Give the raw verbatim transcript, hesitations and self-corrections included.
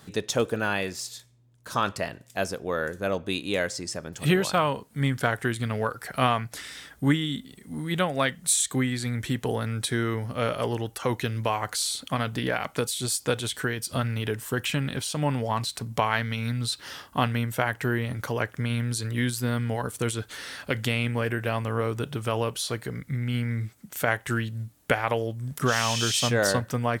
the tokenized content, as it were, that'll be E R C seven twenty-one. Here's how Meme Factory is going to work. Um, we we don't like squeezing people into a, a little token box on a D app. That's just that just creates unneeded friction. If someone wants to buy memes on Meme Factory and collect memes and use them, or if there's a, a game later down the road that develops like a Meme Factory battleground or some, sure. something like